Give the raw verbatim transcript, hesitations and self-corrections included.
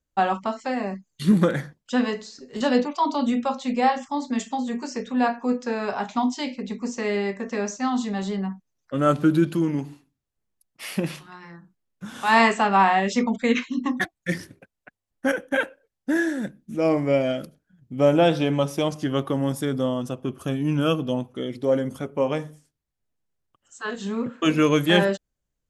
Alors parfait. Ouais. J'avais t- j'avais tout le temps entendu Portugal, France, mais je pense du coup c'est toute la côte euh, atlantique. Du coup c'est côté océan, j'imagine. On a un peu de tout, nous. Ouais. Ouais, ça va, j'ai compris. Non, ben, ben là, j'ai ma séance qui va commencer dans à peu près une heure, donc euh, je dois aller me préparer. Ça joue. Quand je reviens, je Euh,